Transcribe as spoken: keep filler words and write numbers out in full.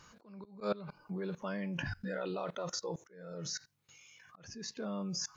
On Google we'll find there are a lot of softwares or systems